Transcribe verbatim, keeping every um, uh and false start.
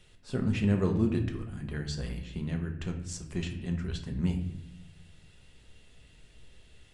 Certainly she never alluded to it, I dare say. She never took sufficient interest in me.